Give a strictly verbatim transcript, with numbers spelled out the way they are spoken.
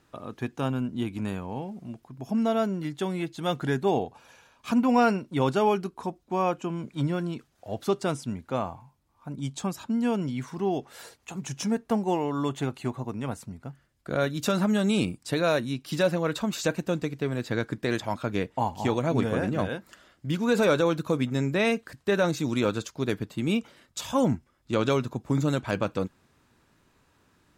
됐다는 얘기네요. 뭐, 뭐 험난한 일정이겠지만 그래도 한동안 여자 월드컵과 좀 인연이 없었지 않습니까? 한 이천삼 년 이후로 좀 주춤했던 걸로 제가 기억하거든요. 맞습니까? 그러니까 이천삼 년이 제가 이 기자 생활을 처음 시작했던 때이기 때문에 제가 그때를 정확하게 아, 기억을 하고 아, 네, 있거든요. 네. 미국에서 여자 월드컵이 있는데 그때 당시 우리 여자 축구 대표팀이 처음 여자 월드컵 본선을 밟았던